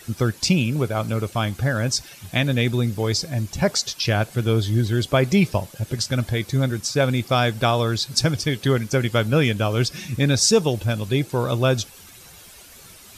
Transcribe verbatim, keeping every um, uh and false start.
thirteen without notifying parents, and enabling voice and text chat for those users by default. Epic's going to pay two hundred seventy-five dollars, two hundred seventy-five million dollars in a civil penalty for alleged